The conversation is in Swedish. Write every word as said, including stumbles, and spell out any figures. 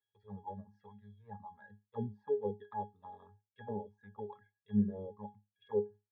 Förtroendevalda såg igenom mig. De såg alla glas igår i mina ögon. Förstår du?